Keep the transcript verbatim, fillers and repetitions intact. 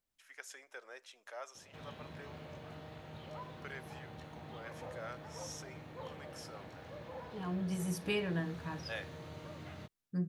fica sem internet em casa, assim, já dá pra ter um, um preview de como é ficar sem conexão, né? É um desespero, né, no caso. É. Hum.